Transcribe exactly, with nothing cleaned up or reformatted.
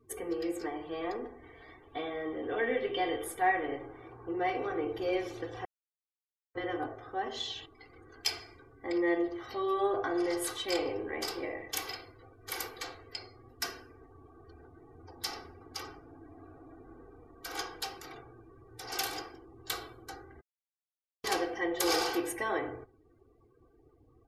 I'm going to use my hand, and in order to get it started, you might want to give the pencil a bit of a push, and then pull on this chain right here. How the pendulum keeps going.